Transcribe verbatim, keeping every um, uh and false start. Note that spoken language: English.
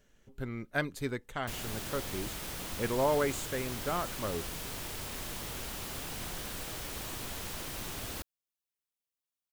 and empty the cache and the cookies, it'll always stay in dark mode.